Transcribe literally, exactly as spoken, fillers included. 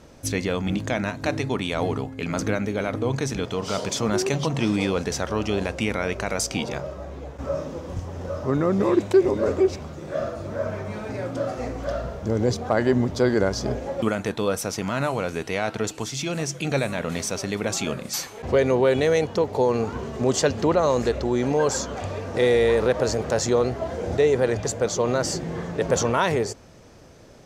Estrella Dominicana, categoría Oro, el más grande galardón que se le otorga a personas que han contribuido al desarrollo de la tierra de Carrasquilla. Un honor que no merezco. Dios les pague, muchas gracias. Durante toda esta semana, obras de teatro, exposiciones engalanaron estas celebraciones. Bueno, fue un evento con mucha altura donde tuvimos eh, representación de diferentes personas, de personajes.